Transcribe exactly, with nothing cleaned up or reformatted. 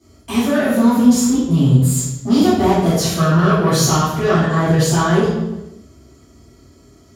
Ever-evolving sleep needs. Need a bed that's firmer or softer on either side?